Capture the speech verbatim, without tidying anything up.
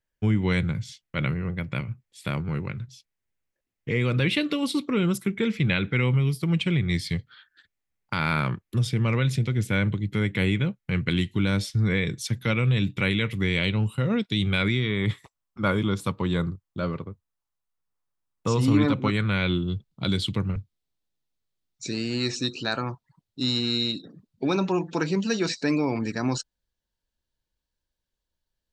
Muy buenas. Bueno, a mí me encantaba. Estaban muy buenas. Eh, WandaVision tuvo sus problemas, creo que al final, pero me gustó mucho el inicio. Ah, no sé, Marvel siento que está un poquito decaído en películas. Eh, sacaron el tráiler de Iron Heart y nadie, nadie lo está apoyando, la verdad. Todos Sí, me- ahorita me- apoyan al, al de Superman. sí, sí, claro. Y bueno, por, por ejemplo, yo sí tengo, digamos,